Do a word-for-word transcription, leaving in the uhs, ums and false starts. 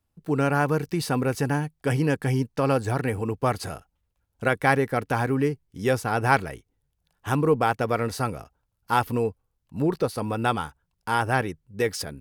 पुनरावर्ती संरचना कहीँ न कहीँ तल झर्ने हुनुपर्छ र कार्यकर्ताहरूले यस आधारलाई हाम्रो वातावरणसँग आफ्नो मूर्त सम्बन्धमा आधारित देख्छन्।